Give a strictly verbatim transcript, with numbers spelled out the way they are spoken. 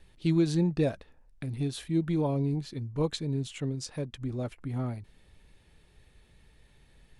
He was in debt, and his few belongings in books and instruments had to be left behind.